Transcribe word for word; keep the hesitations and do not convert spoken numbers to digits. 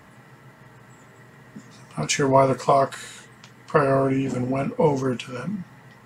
Not sure why the clock priority even went over to them.